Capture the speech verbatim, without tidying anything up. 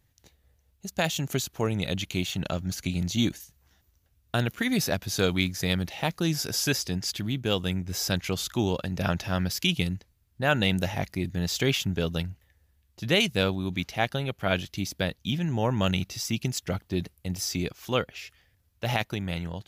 his passion for supporting the education of Muskegon's youth. On a previous episode, we examined Hackley's assistance to rebuilding the Central School in downtown Muskegon, now named the Hackley Administration Building. Today, though, we will be tackling a project he spent even more money to see constructed and to see it flourish, the Hackley Manual